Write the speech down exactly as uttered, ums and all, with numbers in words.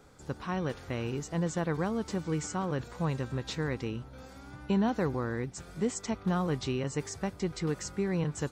the pilot phase and is at a relatively solid point of maturity. In other words, this technology is expected to experience a